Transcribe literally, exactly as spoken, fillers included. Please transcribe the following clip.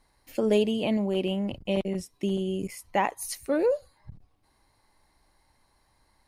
For lady-in-waiting is the Statsfru.